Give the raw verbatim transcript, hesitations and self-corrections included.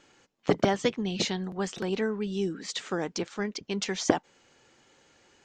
The designation was later reused for a different intercept.